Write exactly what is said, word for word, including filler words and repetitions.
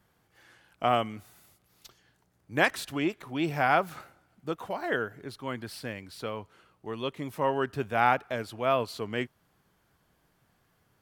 Um, next week, we have the choir is going to sing, so we're looking forward to that as well. So make